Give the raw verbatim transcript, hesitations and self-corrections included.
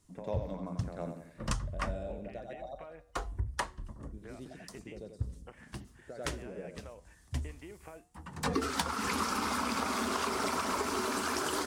top noch machen kann. Äh, und da, Fall, ja, in dem, ja, ja, genau. In dem Fall